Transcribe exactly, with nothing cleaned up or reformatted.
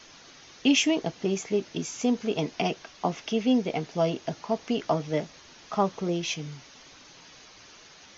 Issuing a payslip is simply an act of giving the employee a copy of the calculation.